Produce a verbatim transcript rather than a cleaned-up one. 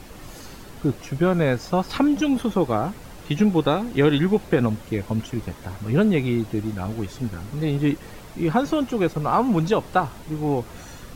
그 주변에서 삼중 수소가 기준보다 십칠 배 넘게 검출이 됐다. 뭐 이런 얘기들이 나오고 있습니다. 근데 이제 이 한수원 쪽에서는 아무 문제 없다. 그리고